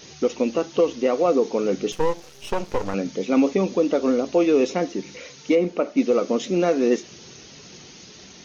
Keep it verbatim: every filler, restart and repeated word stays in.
Los contactos de Aguado con el P S O E son permanentes. La moción cuenta con el apoyo de Sánchez, que ha impartido la consigna de